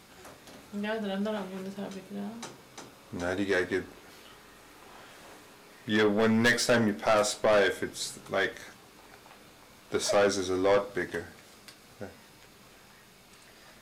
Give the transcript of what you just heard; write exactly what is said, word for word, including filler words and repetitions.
Ja, daran daran boleh saya pikir. Nadi I get. Yeah, when next time you pass by, if it's like the size is a lot bigger.